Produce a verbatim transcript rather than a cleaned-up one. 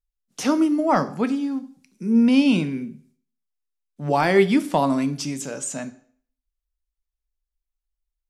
Tell me more. What do you mean? Why are you following Jesus? And